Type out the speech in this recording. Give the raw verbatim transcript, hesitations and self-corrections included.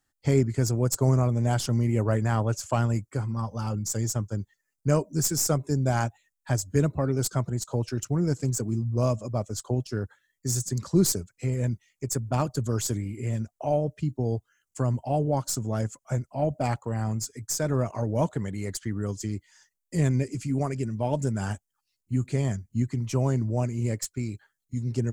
hey, because of what's going on in the national media right now, let's finally come out loud and say something. No, this is something that has been a part of this company's culture. It's one of the things that we love about this culture is it's inclusive, and it's about diversity, and all people from all walks of life and all backgrounds, et cetera, are welcome at eXp Realty. And if you want to get involved in that, you can. You can join One eXp. You can get